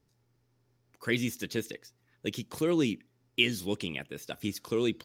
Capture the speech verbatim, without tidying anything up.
crazy statistics. Like, he clearly is looking at this stuff. He's clearly